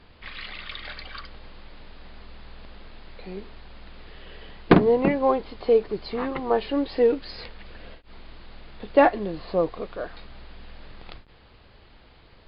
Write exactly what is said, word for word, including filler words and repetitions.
Okay. And then you're going to take the two mushroom soups, put that into the slow cooker.